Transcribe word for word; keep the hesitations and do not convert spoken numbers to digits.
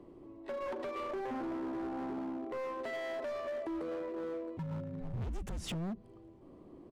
Méditation